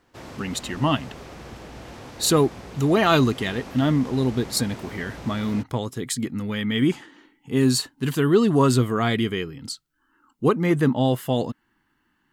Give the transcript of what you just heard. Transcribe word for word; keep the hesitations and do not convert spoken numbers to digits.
brings to your mind. So the way I look at it, and I'm a little bit cynical here, my own politics get in the way maybe, is that if there really was a variety of aliens, what made them all fall